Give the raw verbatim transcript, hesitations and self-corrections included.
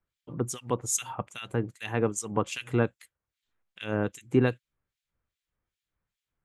بتظبط الصحة بتاعتك، بتلاقي حاجة بتظبط شكلك، آه تدي لك.